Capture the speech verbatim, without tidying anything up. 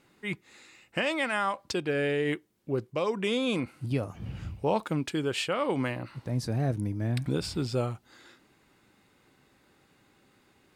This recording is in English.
Hanging out today with Bodine. Yeah. Welcome to the show, man. Thanks for having me, man. This is uh